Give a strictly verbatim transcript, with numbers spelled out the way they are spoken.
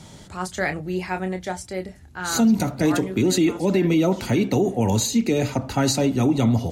辛格繼續表示，我哋未有睇到俄羅斯嘅核態勢有任何